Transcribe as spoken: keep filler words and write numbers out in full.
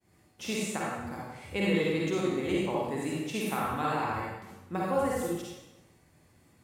Ci stanca e nelle peggiori delle ipotesi ci fa ammalare. Ma cosa è successo?